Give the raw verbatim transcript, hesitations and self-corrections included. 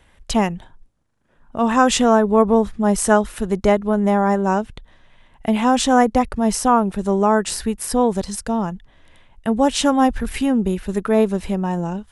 ten. Oh, how shall I warble myself for the dead one there I loved? And how shall I deck my song for the large sweet soul that is gone? And what shall my perfume be for the grave of him I love?